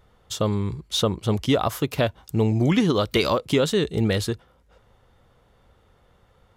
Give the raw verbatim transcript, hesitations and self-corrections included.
som, som, som giver Afrika nogle muligheder. Det giver også en masse